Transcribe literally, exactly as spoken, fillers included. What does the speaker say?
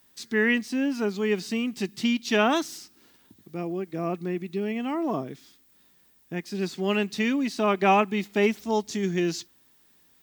experiences, as we have seen, to teach us about what God may be doing in our life. Exodus one and two, we saw God be faithful to his